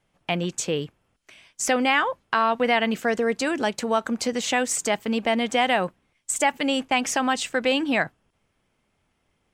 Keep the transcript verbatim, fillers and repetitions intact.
N E T. So now, uh, without any further ado, I'd like to welcome to the show Stephanie Benedetto. Stephanie, thanks so much for being here.